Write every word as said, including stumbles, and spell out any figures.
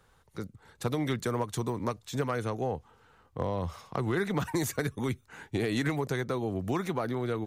그 자동 결제로 막 저도 막 진짜 많이 사고 어, 아, 왜 이렇게 많이 사냐고 예, 일을 못 하겠다고 뭐 이렇게 많이 오냐고